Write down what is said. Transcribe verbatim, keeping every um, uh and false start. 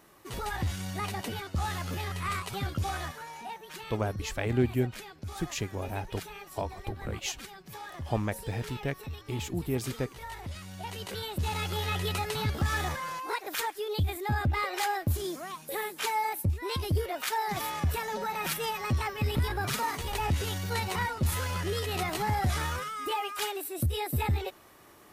Tovább is fejlődjön, szükség van rátok, hallgatókra is. Ha megtehetitek, és úgy érzitek,